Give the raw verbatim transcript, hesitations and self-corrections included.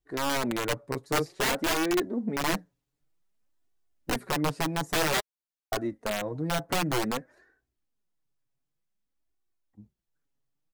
Caramba, era professor chato e aí eu ia dormir, né? Eu ficava mexendo no celular e tal, não ia aprender, né?